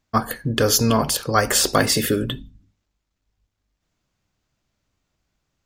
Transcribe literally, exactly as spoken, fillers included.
Mark does not like spicy food.